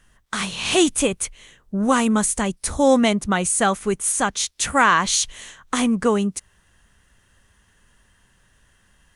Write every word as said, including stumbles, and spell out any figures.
I hate it! Why must I torment myself with such trash? I'm going to...